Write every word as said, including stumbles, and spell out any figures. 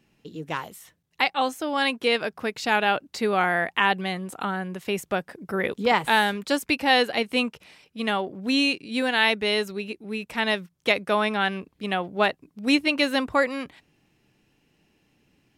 You guys. I also want to give a quick shout out to our admins on the Facebook group. Yes. Um, just because I think, you know, we, you and I, Biz, we, we kind of get going on, you know, what we think is important.